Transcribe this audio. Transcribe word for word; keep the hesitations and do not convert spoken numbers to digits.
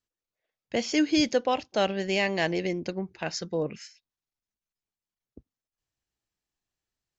Beth yw hyd y bordor fydd ei angen i fynd o gwmpas y bwrdd?